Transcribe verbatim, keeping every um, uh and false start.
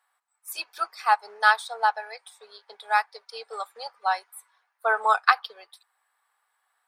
See Brookhaven National Laboratory Interactive Table of Nuclides for a more accurate view.